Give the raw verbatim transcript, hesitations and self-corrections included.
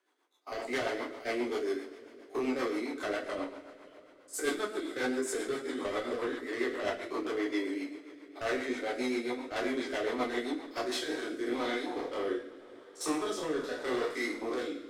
அத்தியாயம் ஐம்பது. குந்தவையின் கலக்கம். செல்வத்தில் இருந்து செல்வத்தில் வளர்ந்தவள் இளைய பிராட்டி குந்தவை தேவி. அழகில் ரதியையும் அறிவில் தலைமகளையும் அதிர்ஷ்டத்தில் திருமகளையும் ஒத்தவள். சுந்தர சோழ சக்கரவர்த்தி முதல்